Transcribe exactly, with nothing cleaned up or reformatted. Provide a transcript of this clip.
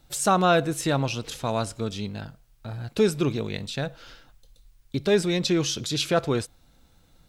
Sama edycja może trwała z godzinę. To jest drugie ujęcie. I to jest ujęcie już, gdzie światło jest